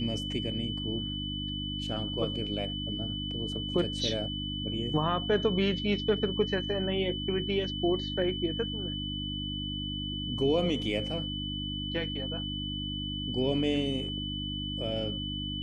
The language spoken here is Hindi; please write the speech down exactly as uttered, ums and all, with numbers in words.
मस्ती करनी खूब, शाम को आके रिलैक्स करना, तो वो सब कुछ अच्छे कुछ रहा, बढ़िया। वहां पे तो बीच बीच पे फिर कुछ ऐसे नई एक्टिविटी या स्पोर्ट्स ट्राई किए थे तुमने? गोवा में किया था। क्या किया था? गोवा में